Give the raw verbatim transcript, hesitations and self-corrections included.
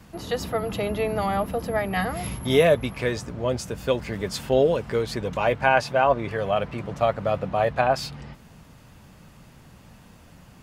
It's just from changing the oil filter right now? Yeah, because once the filter gets full, it goes through the bypass valve. You hear a lot of people talk about the bypass.